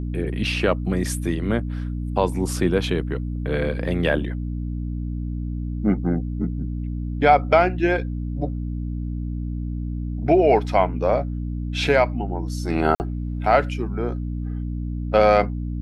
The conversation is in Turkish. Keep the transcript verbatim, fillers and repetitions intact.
e, iş yapma isteğimi fazlasıyla şey yapıyor, e, engelliyor. Hı hı, hı hı. Ya bence bu bu ortamda şey yapmamalısın ya. Her türlü e,